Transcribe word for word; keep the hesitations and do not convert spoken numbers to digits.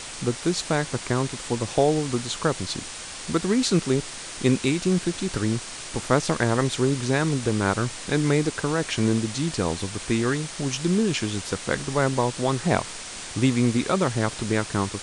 but this fact accounted for the whole of the discrepancy. But recently, in eighteen fifty-three, Professor Adams re-examined the matter and made a correction in the details of the theory which diminishes its effect by about one half, leaving the other half to be accounted